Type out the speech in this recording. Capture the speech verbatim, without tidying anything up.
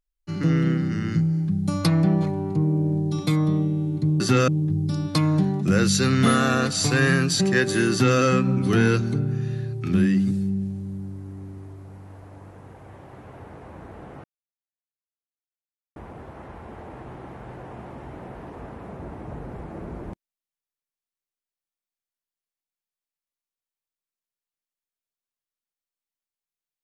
Lesson my sense catches up with me.